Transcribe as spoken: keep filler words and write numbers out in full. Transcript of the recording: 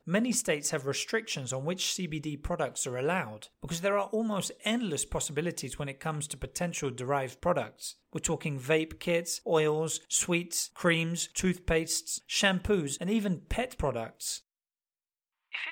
Many states have restrictions on which C B D products are allowed because there are almost endless possibilities when it comes to potential derived products. We're talking vape kits, oils, sweets, creams, toothpastes, shampoos, and even pet products. If